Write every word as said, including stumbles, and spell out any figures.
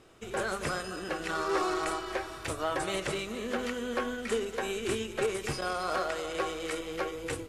तमन्ना गम जिंदगी के साए